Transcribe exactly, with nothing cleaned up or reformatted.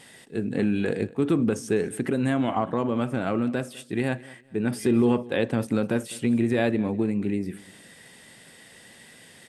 ال- الكتب، بس الفكرة ان هي معربة مثلا، او لو انت عايز تشتريها بنفس اللغة بتاعتها، مثلا لو انت عايز تشتري انجليزي عادي موجود انجليزي.